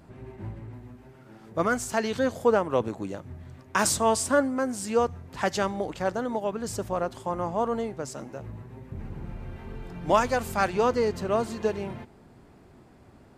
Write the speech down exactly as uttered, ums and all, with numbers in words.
و من سلیقه خودم را بگویم، اساساً من زیاد تجمع کردن مقابل سفارتخانه ها رو نمیپسندم. ما اگر فریاد اعتراضی داریم